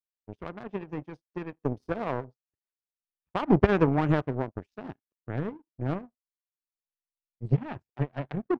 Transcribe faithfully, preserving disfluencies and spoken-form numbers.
So I imagine if they just did it themselves, probably better than one half of one percent, right? No? Yeah, I, I, I would